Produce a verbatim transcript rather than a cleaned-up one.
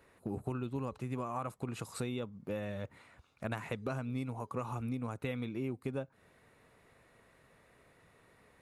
وكل دول وابتدي بقى اعرف كل شخصيه ب... آه، انا هحبها منين وهكرهها منين وهتعمل ايه وكده.